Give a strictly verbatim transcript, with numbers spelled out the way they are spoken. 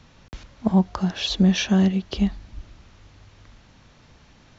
окко смешарики